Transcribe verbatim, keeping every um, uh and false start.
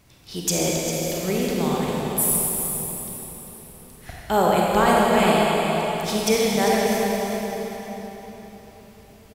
He did three lines. Oh, and by the way, he did another